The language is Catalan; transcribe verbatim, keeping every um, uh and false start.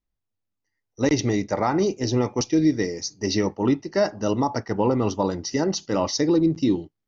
L'eix mediterrani és una qüestió d'idees, de geopolítica, del mapa que volem els valencians per al segle vint-i-u.